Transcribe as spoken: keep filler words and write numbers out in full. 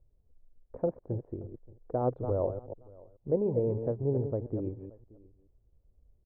constancy, God's will. Many names have meanings like these.